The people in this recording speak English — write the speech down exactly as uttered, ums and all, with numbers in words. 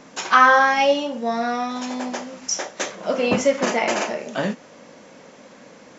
I want... Okay, you say first, then I tell you. I